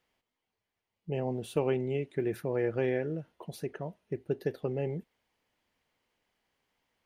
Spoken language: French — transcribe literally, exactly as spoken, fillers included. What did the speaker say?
Mais on ne saurait nier que l'effort est réel, conséquent et peut-être même